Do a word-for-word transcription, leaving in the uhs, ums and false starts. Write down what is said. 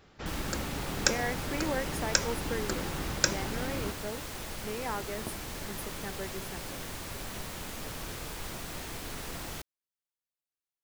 There are three work cycles per year: January-April, May-August, and September-December.